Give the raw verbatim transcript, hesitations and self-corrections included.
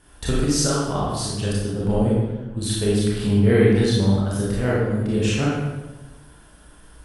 took his self off, suggested the boy, whose face became very dismal as the terrible idea struck him.